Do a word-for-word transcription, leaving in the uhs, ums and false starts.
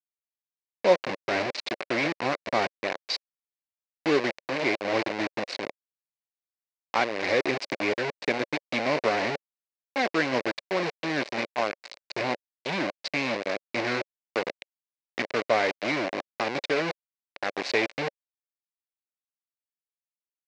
Welcome, friends, to Creative Art Podcast, where we create more than we consume. I'm your head instigator, Timothy Kim O'Brien. I bring over twenty years in the arts to help you tame that inner critic and provide you with commentary, conversation,